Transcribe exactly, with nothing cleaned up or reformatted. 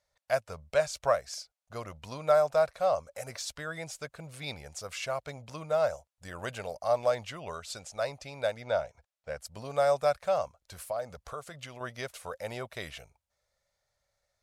At the best price. Go to Blue Nile dot com and experience the convenience of shopping Blue Nile, the original online jeweler since nineteen ninety-nine. That's Blue Nile dot com to find the perfect jewelry gift for any occasion.